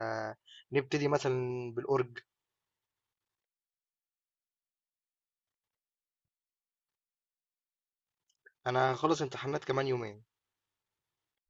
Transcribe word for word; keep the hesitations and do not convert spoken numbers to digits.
نبتدي مثلا بالأورج. أنا هخلص امتحانات كمان يومين.